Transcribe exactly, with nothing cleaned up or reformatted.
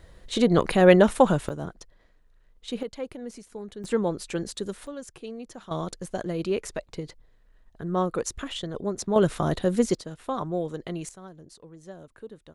She did not care enough for her for that. She had taken Missus Thornton's remonstrance to the full as keenly to heart as that lady expected, and Margaret's passion at once mollified her visitor far more than any silence or reserve could have done.